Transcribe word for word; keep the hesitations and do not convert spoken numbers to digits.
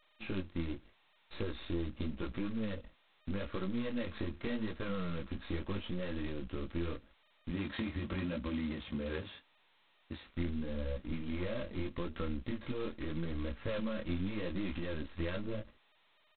ότι σας κινητοποιούμε με αφορμή ένα εξαιρετικά ενδιαφέρον αναπτυξιακό συνέδριο, το οποίο διεξήχθη πριν από λίγες ημέρες στην uh, Ηλία υπό τον τίτλο με, με θέμα Ηλία δύο χιλιάδες τριάντα,